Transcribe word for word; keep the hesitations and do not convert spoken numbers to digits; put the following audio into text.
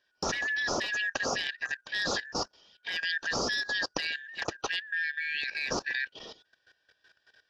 Seven saving percent is the patients, and when procedures done, it's a primary research.